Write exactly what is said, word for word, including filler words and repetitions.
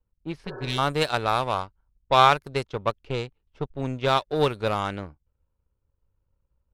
इस ग्रां दे अलावा पार्क दे चबक्खै छपुंजा होर ग्रां न।